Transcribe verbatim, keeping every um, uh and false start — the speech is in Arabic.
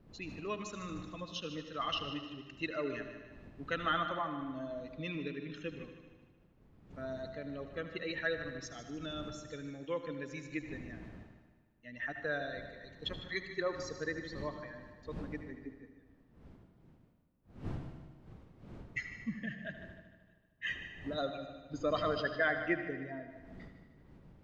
بسيط اللي هو مثلا خمستاشر متر عشرة متر بالكتير قوي يعني. وكان معانا طبعا اتنين مدربين خبره، فكان لو كان في اي حاجه كانوا بيساعدونا، بس كان الموضوع كان لذيذ جدا يعني. يعني حتى اكتشفت حاجات كتير قوي في السفريه دي بصراحه يعني، اتبسطنا جدا جدا. لا بصراحه بشجعك جدا يعني.